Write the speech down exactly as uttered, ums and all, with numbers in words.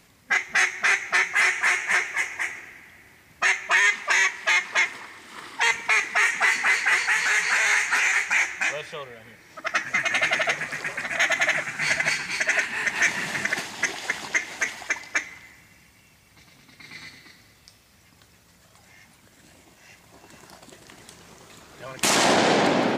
Left shoulder right here. You want to